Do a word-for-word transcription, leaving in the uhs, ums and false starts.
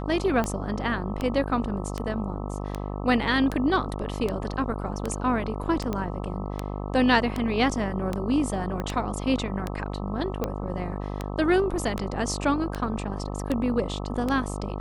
Lady Russell and Anne paid their compliments to them once, when Anne could not but feel that Uppercross was already quite alive again. Though neither Henrietta, nor Louisa, nor Charles Hayter, nor Captain Wentworth were there, the room presented as strong a contrast as could be wished to the last state